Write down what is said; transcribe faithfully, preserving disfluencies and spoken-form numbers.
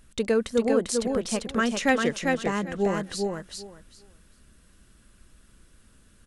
to go to the to woods to, to protect, to protect my treasure, my treasure from bad dwarves. Bad dwarves.